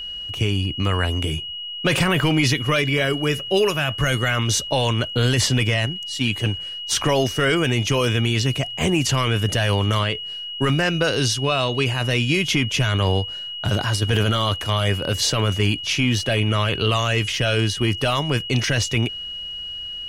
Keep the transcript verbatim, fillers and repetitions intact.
Key Merengue. Mechanical Music Radio with all of our programmes on Listen Again, so you can scroll through and enjoy the music at any time of the day or night. Remember as well, we have a YouTube channel uh, that has a bit of an archive of some of the Tuesday night live shows we've done with interesting